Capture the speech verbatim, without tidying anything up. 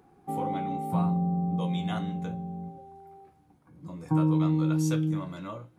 forma en un Fa dominante, donde está tocando la séptima menor,